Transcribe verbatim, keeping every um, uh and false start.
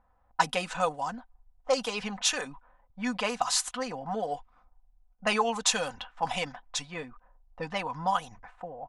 I gave her one, they gave him two, you gave us three or more. They all returned from him to you, though they were mine before.